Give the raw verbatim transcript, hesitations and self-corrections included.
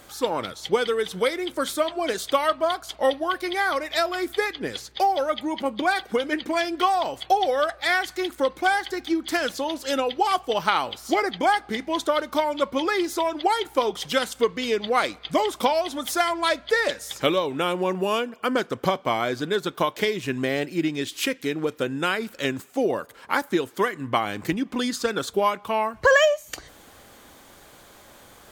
on us. Whether it's waiting for someone at Starbucks or working out at L A Fitness, or a group of black women playing golf, or asking for plastic utensils in a Waffle House. What if black people started calling the police on white folks just for being white? Those calls would sound like this. Hello, nine one one. I'm at the Popeyes and there's a Caucasian man eating his chicken with a knife and fork. I feel threatened by him. Can you please send a squad car? Police!